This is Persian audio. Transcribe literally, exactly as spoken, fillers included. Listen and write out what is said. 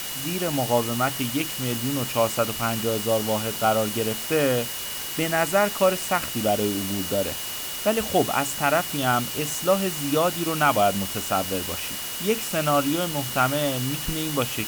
زیر مقاومت یک میلیون و چهارصد و پنجاه هزار واحد قرار گرفته به نظر کار سختی برای عبور داره، ولی خب از طرفی هم اصلاح زیادی رو نباید متصور باشید. یک سناریو محتمل میتونه این باشه